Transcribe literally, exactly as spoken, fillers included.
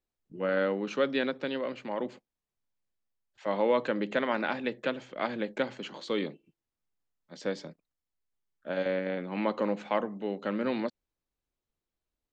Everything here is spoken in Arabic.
و- وشوية ديانات تانية بقى مش معروفة. فهو كان بيتكلم عن أهل الكهف، أهل الكهف شخصيا أساسا. آه، هم كانوا في حرب وكان منهم